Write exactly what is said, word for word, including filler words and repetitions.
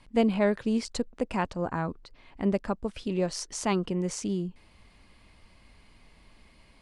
Then Heracles took the cattle out, and the cup of Helios sank in the sea.